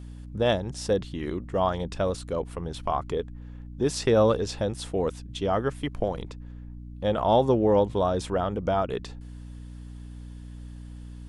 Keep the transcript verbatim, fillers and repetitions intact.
"Then," said Hugh, drawing a telescope from his pocket, "this hill is henceforth Geography Point, and all the world lies round about it."